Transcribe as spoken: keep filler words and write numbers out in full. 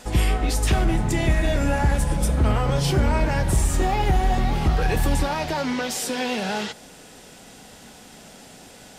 Each time it didn't last, so I'ma try not to say it, but it feels like I'm Messiah.